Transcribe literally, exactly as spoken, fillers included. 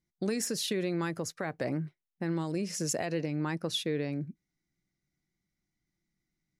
Lisa's shooting, Michael's prepping. Then while Lisa's editing, Michael's shooting.